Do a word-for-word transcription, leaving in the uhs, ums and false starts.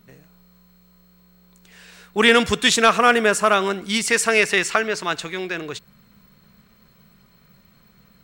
우리는 붙드시는 하나님의 사랑은 이 세상에서의 삶에서만 적용되는 것입니다.